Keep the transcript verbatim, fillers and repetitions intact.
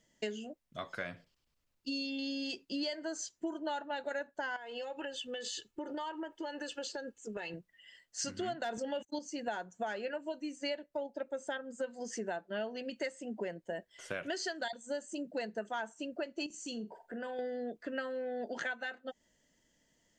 Ok. E, e anda-se por norma, agora está em obras, mas por norma tu andas bastante bem. Se uhum. tu andares a uma velocidade, vai, eu não vou dizer para ultrapassarmos a velocidade, não é? O limite é cinquenta. Certo. Mas se andares a cinquenta, vá a cinquenta e cinco, que não, que não, o radar não